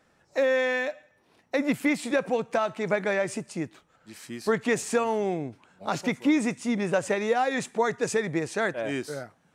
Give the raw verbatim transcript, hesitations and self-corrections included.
É, é difícil de apontar quem vai ganhar esse título. Difícil. Porque são, Bom, acho que quinze times da Série A e o Sport da Série B, certo? É. Isso. É.